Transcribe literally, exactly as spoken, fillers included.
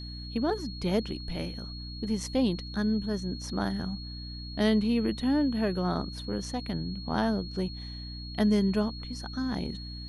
He was deadly pale, with his faint, unpleasant smile, and he returned her glance for a second wildly, and then dropped his eyes